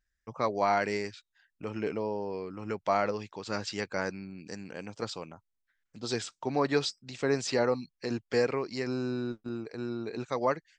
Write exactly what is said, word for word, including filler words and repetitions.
los jaguares, los, le- lo- los leopardos y cosas así acá en, en- en nuestra zona. Entonces, ¿cómo ellos diferenciaron el perro y el, el, el jaguar?